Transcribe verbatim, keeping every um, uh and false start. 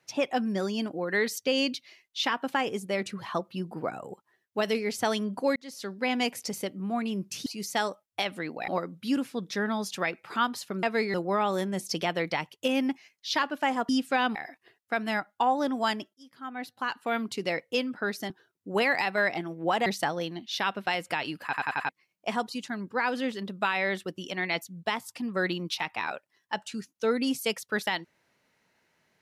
hit a million orders stage, Shopify is there to help you grow. Whether you're selling gorgeous ceramics to sip morning tea you sell everywhere, or beautiful journals to write prompts from wherever you're We're All In This Together deck in, Shopify helps you from there. From their all-in-one e-commerce platform to their in-person, wherever and whatever you're selling, Shopify's got you covered. It helps you turn browsers into buyers with the internet's best converting checkout, up to thirty-six percent